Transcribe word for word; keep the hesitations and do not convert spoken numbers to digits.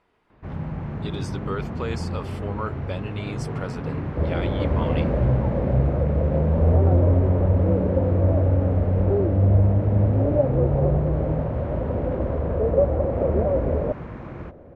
It is the birthplace of former Beninese President Yayi Boni.